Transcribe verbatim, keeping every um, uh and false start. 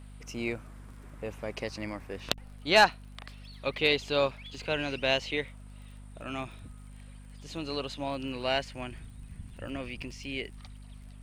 To you, if I catch any more fish. Yeah. Okay, so just caught another bass here. I don't know. This one's a little smaller than the last one. I don't know if you can see it.